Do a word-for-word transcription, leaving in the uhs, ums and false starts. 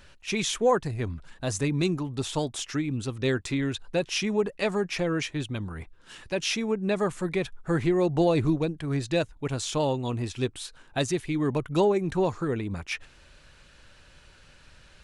She swore to him, as they mingled the salt streams of their tears, that she would ever cherish his memory, that she would never forget her hero boy who went to his death with a song on his lips, as if he were but going to a hurley match.